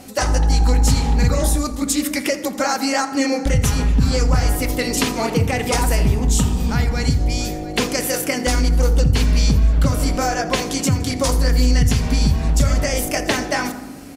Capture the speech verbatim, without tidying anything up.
Устата ти горчи, нагон си от почивка, като прави рап не му пречи. И елай се втренчи в моите кървясали очи. Айва рипи, тука са скандални прототипи. Кози, барабонки, джонки, поздрави на джипи. Джойнта иска там-там.